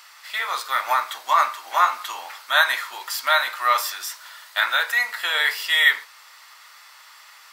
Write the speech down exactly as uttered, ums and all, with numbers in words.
He was going one, two, one, two, one, two, many hooks, many crosses, and I think uh, he